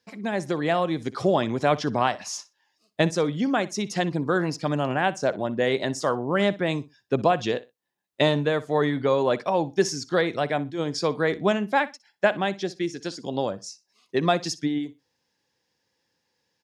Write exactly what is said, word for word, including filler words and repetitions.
recognize the reality of the coin without your bias. And so you might see ten conversions come in on an ad set one day and start ramping the budget. And therefore you go like, oh, this is great. Like I'm doing so great. When in fact, that might just be statistical noise. It might just be